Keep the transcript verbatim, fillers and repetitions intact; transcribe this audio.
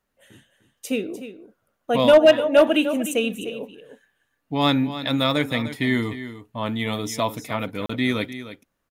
too. Like well, no one, nobody, nobody can save can you. you. Well, and, and the other thing too, on you know the self accountability, like